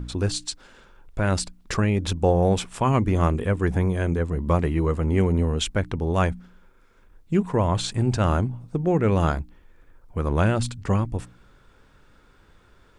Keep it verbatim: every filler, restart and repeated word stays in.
lists, past trades balls, far beyond everything and everybody you ever knew in your respectable life, you cross, in time, the borderline, where the last drop of